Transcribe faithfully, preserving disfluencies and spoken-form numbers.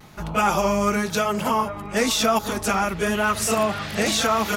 بهار جان ها ای شاخ تر به رقصا ای شاخ